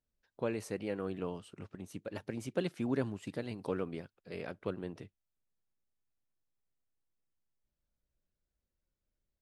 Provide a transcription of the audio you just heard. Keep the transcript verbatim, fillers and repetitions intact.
¿Cuáles serían hoy los, los principales, las principales figuras musicales en Colombia eh, actualmente?